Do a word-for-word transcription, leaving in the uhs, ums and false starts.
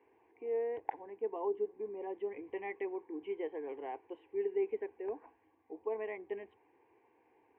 के होने के बावजूद भी मेरा जो इंटरनेट है वो टू जी जैसा चल रहा है। आप तो स्पीड देख ही सकते हो, ऊपर मेरा इंटरनेट